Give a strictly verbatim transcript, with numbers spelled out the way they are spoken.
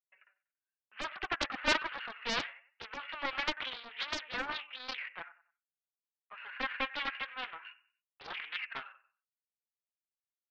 Δώσε το πεντακοσάρικο στο σοφιέ και δώσε μου εμένα τη λιμουζίνα για όλη τη νύχτα. Ο σοφιές φαίνεται αναφιασμένος. Όλη νύχτα.